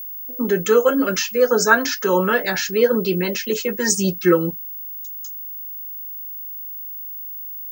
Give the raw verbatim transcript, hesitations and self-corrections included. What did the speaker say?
Dürren und schwere Sandstürme erschweren die menschliche Besiedlung.